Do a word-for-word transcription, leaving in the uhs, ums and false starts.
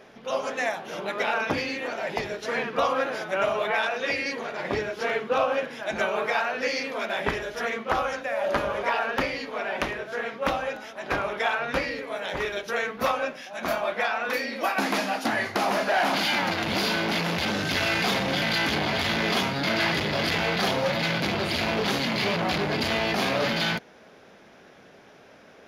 Blowing now. I gotta leave when I hear the train blowing. I know I gotta leave when I hear the train blowing. I know I gotta leave when I hear the train blowing. I know I gotta leave when I hear the train blowing. I know I gotta leave when I hear the train blowing. I know I gotta leave when I hear the train blowing down.